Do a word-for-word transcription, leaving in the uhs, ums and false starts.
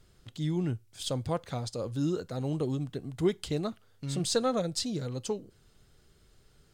givende som podcaster at vide, at der er nogen derude, du ikke kender, mm. som sender dig en tier eller to.